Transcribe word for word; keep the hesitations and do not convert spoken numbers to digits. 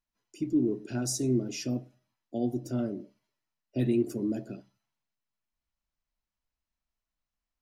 People were passing my shop all the time, heading for Mecca.